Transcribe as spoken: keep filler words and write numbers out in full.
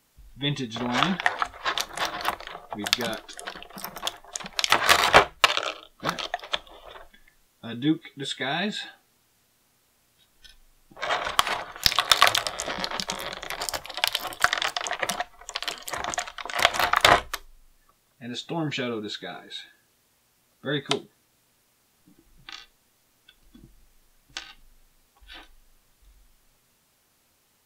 vintage line. We've got a Duke Disguise. And a Storm Shadow Disguise. Very cool.